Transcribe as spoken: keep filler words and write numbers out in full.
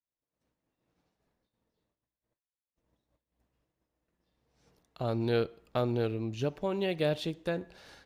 Anlıyor, anlıyorum. Japonya gerçekten